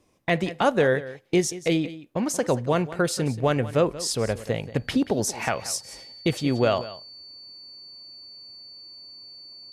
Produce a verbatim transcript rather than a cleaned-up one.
And the other is a almost like a one-person, one-vote sort of thing, the people's house, if you will.